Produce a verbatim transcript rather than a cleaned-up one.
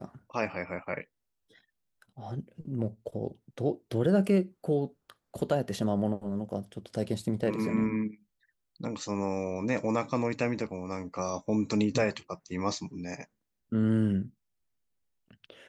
か。はいはいはいはい。あ、もうこう、ど、どれだけこう、答えてしまうものなのか、ちょっと体験してみたうーいですよね。ん。なんかそのね、お腹の痛みとかもなんか本当に痛いとかって言いますもんね。うん。